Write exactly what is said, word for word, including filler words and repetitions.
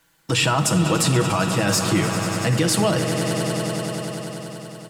The shots on What's in Your Podcast queue. And guess what?